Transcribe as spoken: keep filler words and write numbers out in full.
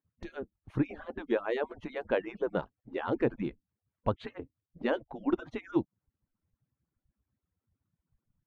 Free hand വ്യായാമം ചെയ്യാൻ കഴിയില്ലെന്നാ ഞാൻ കരുതിയേ. പക്ഷേ ഞാൻ കൂടുതൽ ചെയ്തു.